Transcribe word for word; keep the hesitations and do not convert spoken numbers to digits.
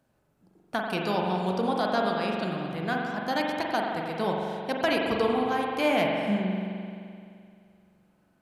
だけど、まあ、もともと頭がいい人なのでなんか働きたかったけどやっぱり子供がいて、うん